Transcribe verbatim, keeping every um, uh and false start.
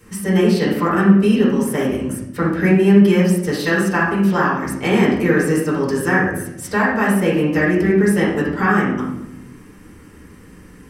Destination for unbeatable savings, from premium gifts to show-stopping flowers and irresistible desserts. Start by saving thirty-three percent with Prime.